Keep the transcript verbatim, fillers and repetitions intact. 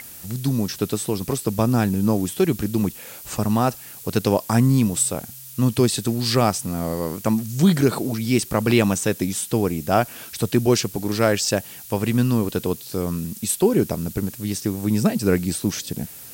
выдумывать что-то сложное, просто банальную новую историю придумать, формат вот этого анимуса. Ну, то есть это ужасно. Там в играх уже есть проблемы с этой историей, да, что ты больше погружаешься во временную вот эту вот э, историю, там, например, если вы не знаете, дорогие слушатели,